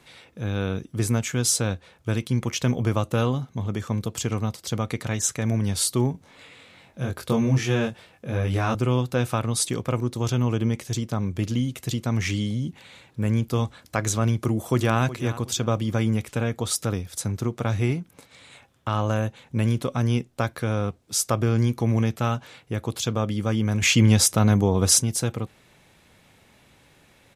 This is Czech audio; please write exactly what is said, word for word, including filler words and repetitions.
Vyznačuje se velikým počtem obyvatel, mohli bychom to přirovnat třeba ke krajskému městu, k tomu, že jádro té farnosti je opravdu tvořeno lidmi, kteří tam bydlí, kteří tam žijí. Není to takzvaný průchodák, jako třeba bývají některé kostely v centru Prahy, ale není to ani tak stabilní komunita, jako třeba bývají menší města nebo vesnice.